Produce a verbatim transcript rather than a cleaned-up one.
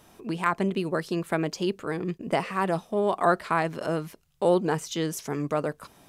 We happened to be working from a tape room that had a whole archive of old messages from Brother